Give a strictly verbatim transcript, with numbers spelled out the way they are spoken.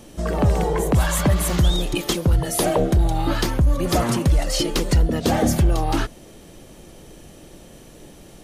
Spend some money if you wanna see more. Be naughty girl, shake it on the dance floor.